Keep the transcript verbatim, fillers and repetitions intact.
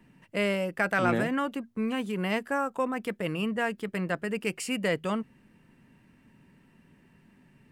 Ε, καταλαβαίνω ναι. ότι μια γυναίκα ακόμα και πενήντα και πενήντα πέντε και εξήντα ετών